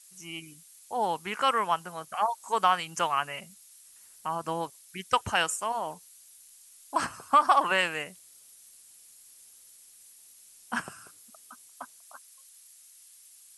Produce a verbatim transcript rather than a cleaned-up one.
지 어 밀가루로 만든 건 아 그거 나는 인정 안 해. 아 너 밀떡파였어? 왜, 왜?